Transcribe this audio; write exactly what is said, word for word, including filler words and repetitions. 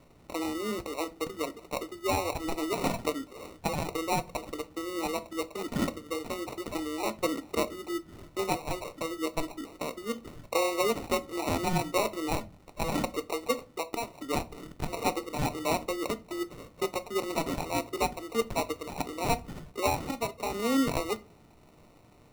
فلانين العنصرية الاستراتيجية أنه يمثل الاحتلال الفلسطيني التي يتم بالبيتين في الناس الإسرائيلي من الحيث هوية إسرائيل ويقصد معناها دائما القدس كقاسية لهذه العائلات ويؤدي في كثير من الحالات إلى تمديد هذه العائلات. وهذا القانون